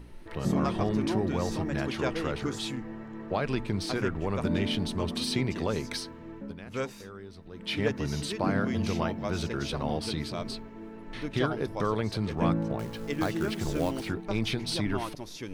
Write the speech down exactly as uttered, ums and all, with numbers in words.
Son appartement de cent mètres carrés est cossu. Widely considered one of the nation's most scenic lakes, the natural areas of Lake Champlain inspire and delight visitors in all seasons. Here at Burlington's Rock Point, hikers can walk through ancient cedar forests